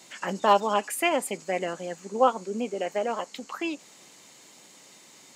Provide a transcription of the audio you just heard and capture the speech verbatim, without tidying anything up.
à ne pas avoir accès à cette valeur et à vouloir donner de la valeur à tout prix.